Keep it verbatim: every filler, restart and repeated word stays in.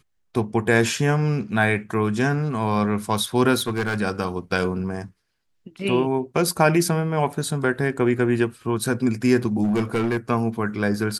तो potassium, nitrogen और phosphorus वगैरह ज़्यादा होता है उनमें। जी। तो बस खाली समय में ऑफिस में बैठे कभी कभी जब फुर्सत मिलती है तो गूगल कर लेता हूँ फर्टिलाइजर्स